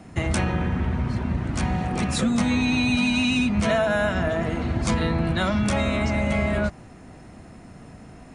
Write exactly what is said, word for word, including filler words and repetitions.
Between us and a million